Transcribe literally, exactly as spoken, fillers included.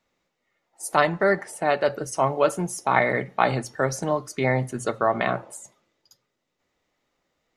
Steinberg said that the song was inspired by his personal experiences of romance.